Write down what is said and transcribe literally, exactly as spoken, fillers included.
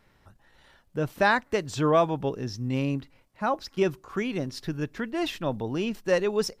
The fact that Zerubbabel is named helps give credence to the traditional belief that it was